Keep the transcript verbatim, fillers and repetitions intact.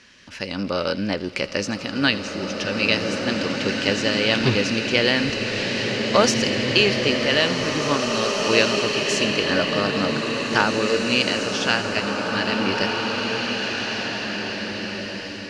a fejembe a nevüket. Ez nekem nagyon furcsa, még ezt nem tudom, hogy kezeljem, hogy ez mit jelent. Azt értékelem, hogy vannak olyanok, akik szintén el akarnak távolodni, ez a sárkány, amit már említett.